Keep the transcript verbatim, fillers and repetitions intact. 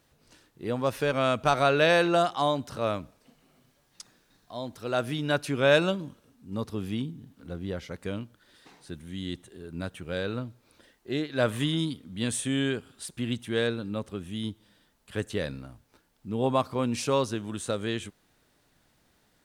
Et on va faire un parallèle entre, entre la vie naturelle, notre vie, la vie à chacun, cette vie naturelle, et la vie, bien sûr, spirituelle, notre vie chrétienne. Nous remarquons une chose, et vous le savez, je